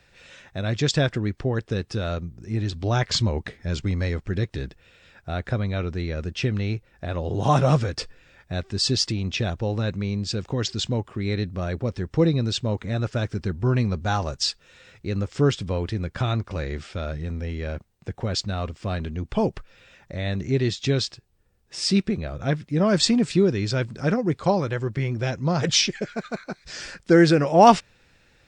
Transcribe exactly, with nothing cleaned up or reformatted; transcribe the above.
And I just have to report that um, it is black smoke, as we may have predicted, uh, coming out of the uh, the chimney, and a lot of it at the Sistine Chapel. That means, of course, the smoke created by what they're putting in the smoke and the fact that they're burning the ballots in the first vote in the conclave uh, in the uh, the quest now to find a new pope. And it is just seeping out. I've, you know, I've seen a few of these. I've, I don't recall it ever being that much. There's an off.